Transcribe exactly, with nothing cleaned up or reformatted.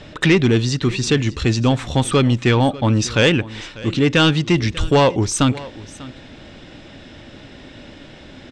Clé de la visite officielle du président François Mitterrand en Israël. Donc il a été invité du trois au cinq